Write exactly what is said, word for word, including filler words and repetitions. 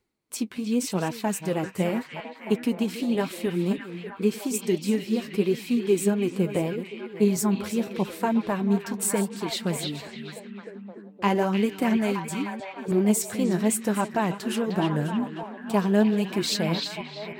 multipliés sur la face de la terre, et que des filles leur furent nées, les fils de Dieu virent que les filles des hommes étaient belles, et ils en prirent pour femmes parmi toutes celles qu'ils choisirent. Alors l'Éternel dit, « Mon esprit ne restera pas à toujours dans l'homme, car l'homme n'est que chair,